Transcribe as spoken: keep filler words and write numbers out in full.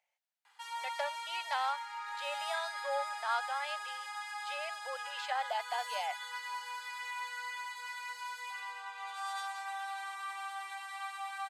नटंकी नांऽ जेलियांगरोंग नागाएं दी जेम बोली शा लैता गेआ ऐ।